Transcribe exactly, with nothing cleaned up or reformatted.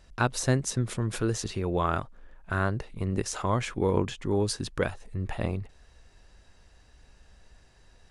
absents him from felicity a while, and in this harsh world draws his breath in pain.